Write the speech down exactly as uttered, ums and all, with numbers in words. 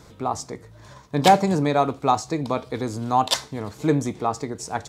plastic. The entire thing is made out of plastic, but it is not, you know, flimsy plastic. It's actually